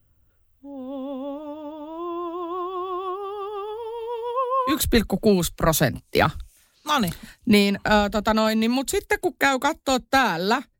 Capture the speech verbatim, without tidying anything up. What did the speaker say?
yksi pilkku kuusi prosenttia. Noniin. Niin, äh, tota noin, niin, mutta sitten kun käy kattoo täällä,